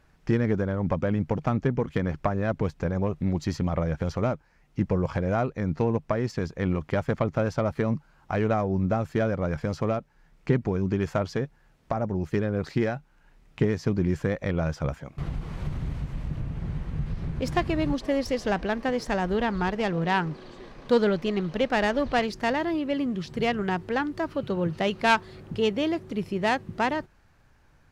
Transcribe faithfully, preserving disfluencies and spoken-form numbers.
tiene que tener un papel importante porque en España pues tenemos muchísima radiación solar y por lo general en todos los países en los que hace falta desalación hay una abundancia de radiación solar que puede utilizarse para producir energía que se utilice en la desalación. Esta que ven ustedes es la planta desaladora Mar de Alborán. Todo lo tienen preparado para instalar a nivel industrial una planta fotovoltaica que dé electricidad para